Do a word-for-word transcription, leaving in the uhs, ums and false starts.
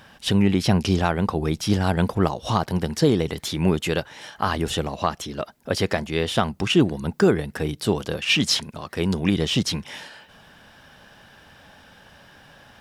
生育率降低啦、人口危机啦、人口老化等等这一类的题目，觉得啊又是老话题了，而且感觉上不是我们个人可以做的事情、哦、可以努力的事情。